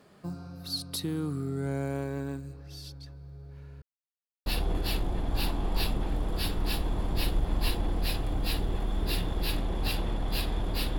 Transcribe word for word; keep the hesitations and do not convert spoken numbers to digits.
To rest.